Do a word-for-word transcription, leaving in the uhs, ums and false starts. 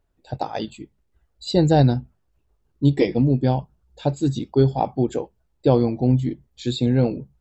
他答一句。现在呢，你给个目标，他自己规划步骤，调用工具，执行任务，